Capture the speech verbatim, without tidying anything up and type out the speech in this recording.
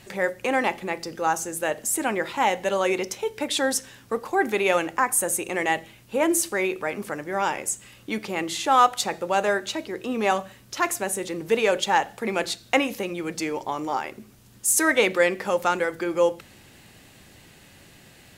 A pair of internet-connected glasses that sit on your head that allow you to take pictures, record video, and access the internet hands-free right in front of your eyes. You can shop, check the weather, check your email, text message, and video chat, pretty much anything you would do online. Sergey Brin, co-founder of Google,